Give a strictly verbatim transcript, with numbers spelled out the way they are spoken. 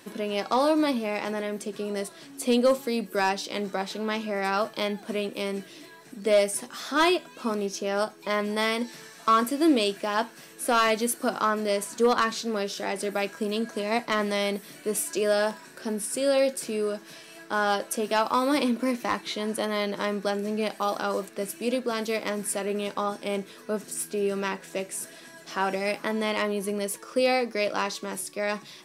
I'm putting it all over my hair, and then I'm taking this tangle-free brush and brushing my hair out and putting in this high ponytail, and then onto the makeup. So I just put on this Dual Action Moisturizer by Clean and Clear, and then the Stila Concealer to uh, take out all my imperfections, and then I'm blending it all out with this Beauty Blender and setting it all in with Studio Mac Fix powder. And then I'm using this clear Great Lash Mascara,